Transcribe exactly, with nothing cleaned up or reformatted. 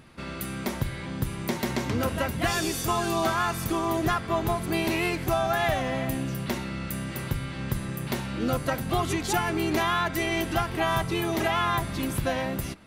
No tak daj mi svoju lásku, na pomoc mi rýchlo leď. No tak Boží, čaj mi nádej, dvakrát ju vrátim späť.